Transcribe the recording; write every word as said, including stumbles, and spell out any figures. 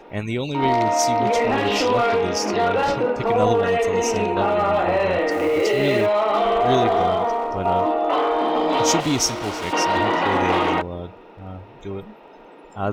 And the only way we would see which one is selected is to pick another one that's on the same level and go back to it. It's really, really blunt, but uh, it should be a simple fix, and hopefully they will uh, uh, do it.